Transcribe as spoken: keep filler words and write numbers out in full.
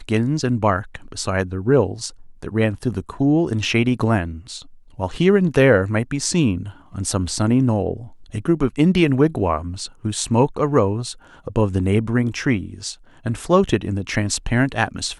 skins and bark beside the rills that ran through the cool and shady glens, while here and there might be seen, on some sunny knoll, a group of Indian wigwams whose smoke arose above the neighboring trees and floated in the transparent atmosphere.